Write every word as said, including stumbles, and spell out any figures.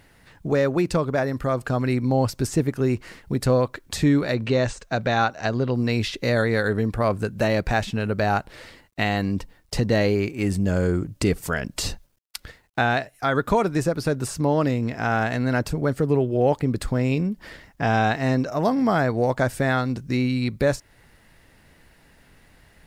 where we talk about improv comedy. More specifically, we talk to a guest about a little niche area of improv that they are passionate about, and today is no different. Uh, I recorded this episode this morning, uh, and then I t- went for a little walk in between, uh, and along my walk I found the best